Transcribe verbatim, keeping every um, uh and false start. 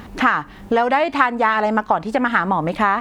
ค่ะแล้วได้ทานยาอะไรมาก่อนที่จะมาหาหมอไหมคะ